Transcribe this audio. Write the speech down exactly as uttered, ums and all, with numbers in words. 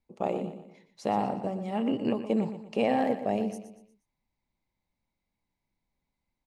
país. O sea, dañar lo que nos queda de país.